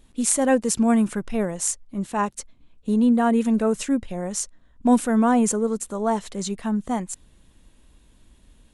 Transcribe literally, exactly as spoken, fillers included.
He set out this morning for Paris. In fact, he need not even go through Paris. Montfermeil is a little to the left as you come thence.